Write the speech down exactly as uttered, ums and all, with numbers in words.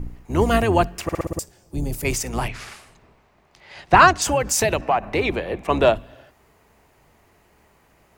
no matter what threats we may face in life. That's what set apart David from the